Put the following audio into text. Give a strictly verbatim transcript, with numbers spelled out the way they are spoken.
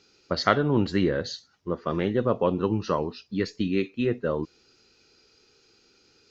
Passaren uns dies, la femella va pondre uns ous i estigué quieta el dia.